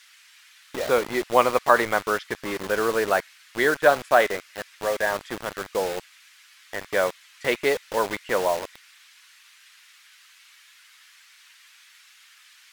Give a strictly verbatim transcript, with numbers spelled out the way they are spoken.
Yes. So you, one of the party members could be literally like, we're done fighting, and throw down two hundred gold, and go, take it, or we kill all of you.